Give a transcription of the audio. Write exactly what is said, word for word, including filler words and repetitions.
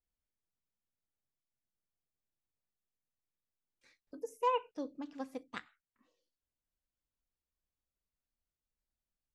Tudo certo? Como é que você tá?